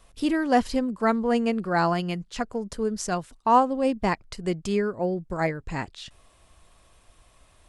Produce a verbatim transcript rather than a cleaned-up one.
Peter left him grumbling and growling and chuckled to himself all the way back to the dear old briar patch.